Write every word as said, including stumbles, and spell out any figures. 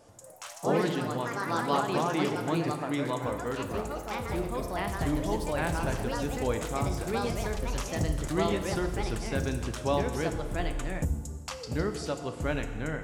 Origin one. Body of one to three lumbar vertebrae. Two post aspect of xiphoid process. Three and surface of seven to twelve rib. Nerve supplephrenic nerve.